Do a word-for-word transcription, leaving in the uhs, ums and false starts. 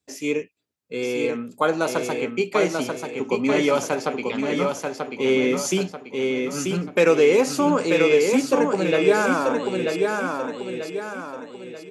decir eh, cuál es la salsa que pica y la salsa que tu comida lleva salsa picante, lleva salsa picante. Eh, sí, eh, sí, pero de eso, pero de eso te recomendaría, te recomendaría,